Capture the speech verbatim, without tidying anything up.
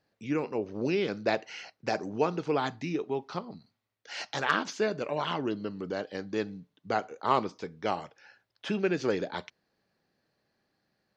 You don't know when that, that wonderful idea will come. And I've said that, oh, I'll remember that. And then, but honest to God, two minutes later, I